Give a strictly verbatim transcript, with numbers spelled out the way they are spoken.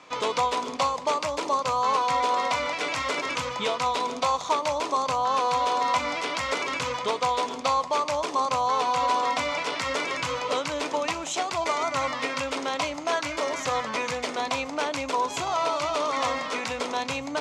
Dodağında balonlara, yanağında halonlara, dodağında balonlara, ömür boyu şad olaram. Gülüm benim benim olsam, gülüm benim benim olsam, gülüm benim